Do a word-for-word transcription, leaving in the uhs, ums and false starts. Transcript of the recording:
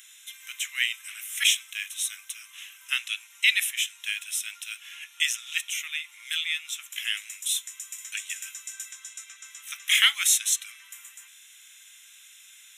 between an efficient data center and an inefficient data center is literally millions of pounds a year. The power system